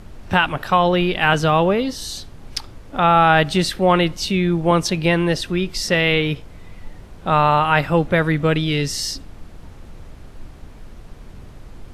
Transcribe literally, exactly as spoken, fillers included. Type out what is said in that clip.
Pat McCauley, as always. I uh, just wanted to once again this week say uh, I hope everybody is